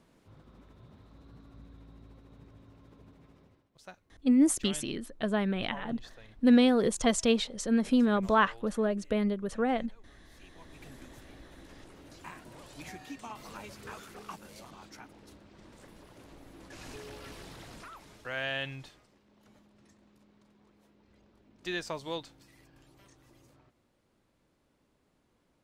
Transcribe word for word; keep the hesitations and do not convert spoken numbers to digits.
What's that? In this species, as I may add, the male is testaceous and the female black with legs banded with red. We should keep our eyes out for others on our travels. Friend. Do this, Oswald.